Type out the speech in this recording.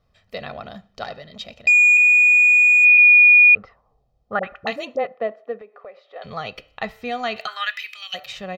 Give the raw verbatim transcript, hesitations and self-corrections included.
then I want to dive in and check it out. Like, I think that that's the big question. Like, I feel like a lot of people are like, should I